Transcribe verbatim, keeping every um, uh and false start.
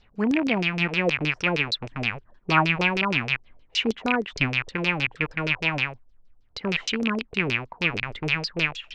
When the man had read these letters with her, long, long, long, she charged him to work with her well, till she might do according to his wish.